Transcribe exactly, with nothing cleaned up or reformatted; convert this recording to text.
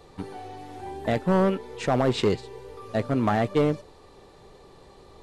এখন সময় শেষ, এখন মায়াকে